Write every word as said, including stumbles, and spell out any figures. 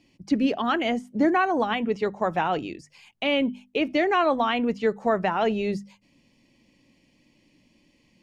to be honest, they're not aligned with your core values. And if they're not aligned with your core values,